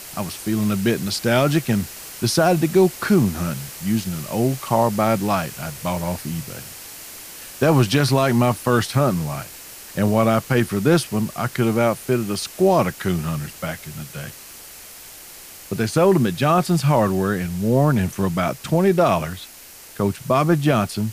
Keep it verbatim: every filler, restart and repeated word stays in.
I was feeling a bit nostalgic and decided to go coon hunting using an old carbide light I'd bought off eBay. That was just like my first hunting light, and what I paid for this one, I could have outfitted a squad of coon hunters back in the day. But they sold them at Johnson's Hardware in Warren, and for about twenty dollars, Coach Bobby Johnson